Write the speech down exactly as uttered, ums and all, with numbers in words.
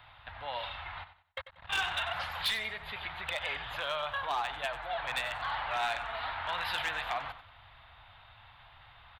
What? Do you need a ticket to get into? Like, yeah, one minute. Right. Oh, this is really fun.